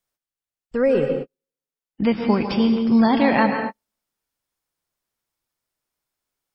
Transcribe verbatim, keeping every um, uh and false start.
three. The fourteenth letter of